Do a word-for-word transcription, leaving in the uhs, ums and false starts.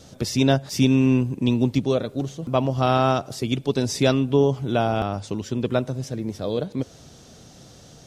campesina sin ningún tipo de recursos. Vamos a seguir potenciando la solución de plantas desalinizadoras.